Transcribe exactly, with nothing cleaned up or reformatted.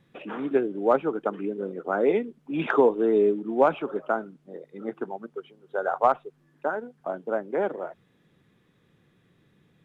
civiles de uruguayos que están viviendo en Israel, hijos de uruguayos que están eh, en este momento yéndose a las bases militares para entrar en guerra.